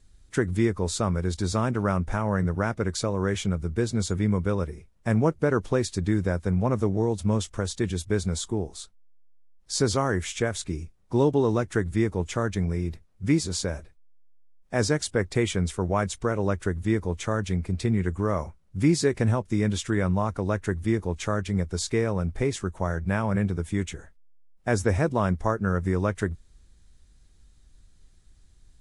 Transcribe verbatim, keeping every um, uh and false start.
Electric Vehicle Summit is designed around powering the rapid acceleration of the business of e-mobility, and what better place to do that than one of the world's most prestigious business schools. Cezary Wrzewski, Global Electric Vehicle Charging Lead, Visa said. As expectations for widespread electric vehicle charging continue to grow, Visa can help the industry unlock electric vehicle charging at the scale and pace required now and into the future. As the headline partner of the Electric